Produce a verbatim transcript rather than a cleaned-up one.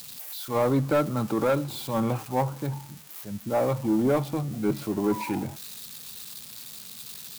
Su hábitat natural son los bosques templados lluviosos del sur de Chile.